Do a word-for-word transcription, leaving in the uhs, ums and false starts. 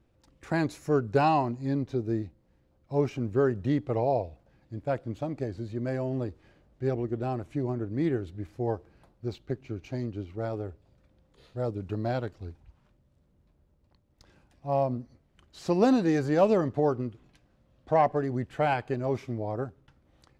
transfer down into the ocean very deep at all. In fact, in some cases, you may only be able to go down a few hundred meters before this picture changes rather, rather dramatically. Um, salinity is the other important property we track in ocean water.